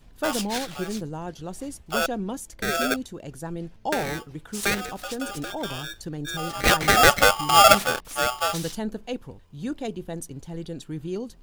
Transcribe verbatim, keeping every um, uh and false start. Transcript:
Furthermore, given the large losses, Russia must continue to examine all recruitment options in order to maintain a high level of influx. On the tenth of April, U K Defence Intelligence revealed